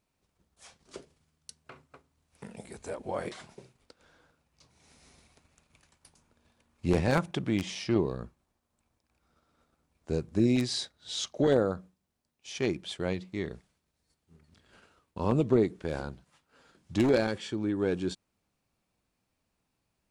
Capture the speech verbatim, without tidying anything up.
Get that white. You have to be sure that these square shapes right here on the brake pad do actually register